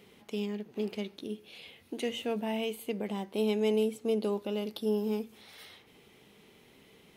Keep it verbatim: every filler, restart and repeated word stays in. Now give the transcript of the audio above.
हैं और अपने घर की जो शोभा है इससे बढ़ाते हैं। मैंने इसमें दो कलर किए हैं।